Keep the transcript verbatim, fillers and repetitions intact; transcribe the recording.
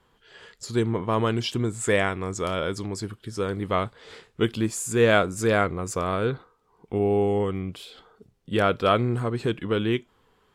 Zudem war meine Stimme sehr nasal, also muss ich wirklich sagen, die war wirklich sehr, sehr nasal. Und ja, dann habe ich halt überlegt,